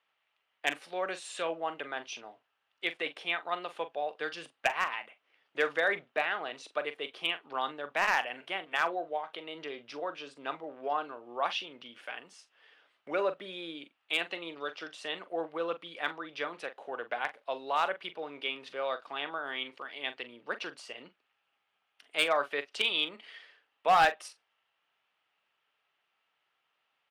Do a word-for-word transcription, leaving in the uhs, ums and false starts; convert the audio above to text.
And Florida's so one-dimensional. If they can't run the football, they're just bad. They're very balanced, but if they can't run, they're bad. And again, now we're walking into Georgia's number one rushing defense. Will it be Anthony Richardson or will it be Emory Jones at quarterback? A lot of people in Gainesville are clamoring for Anthony Richardson, A R fifteen, but